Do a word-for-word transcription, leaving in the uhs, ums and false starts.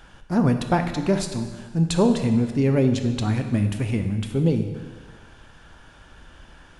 I went back to Gaston and told him of the arrangement I had made for him and for me.